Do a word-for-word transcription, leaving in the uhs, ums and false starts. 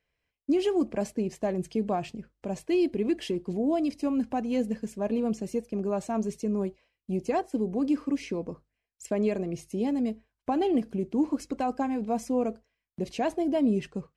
Не живут простые в сталинских башнях. Простые, привыкшие к воне в темных подъездах и сварливым соседским голосам за стеной, ютятся в убогих хрущобах, с фанерными стенами, в панельных клетухах с потолками в два сорок, да в частных домишках,